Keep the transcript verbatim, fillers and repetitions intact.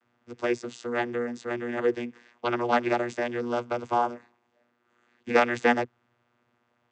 The place of surrender and surrendering everything. Well, number one, you gotta understand you're loved by the Father. You gotta understand that